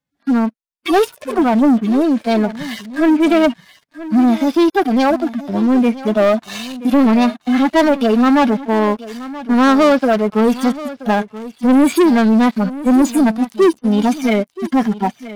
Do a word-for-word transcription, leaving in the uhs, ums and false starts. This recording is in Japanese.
あの、大好きとかなんじゃないみたいな感じで、優しい人がね、多かったと思うんですけど、でもね、改めて今までこう、生放送でご一緒した エムシー の皆さん、エムシー の立ち位置にいらっしゃる方々、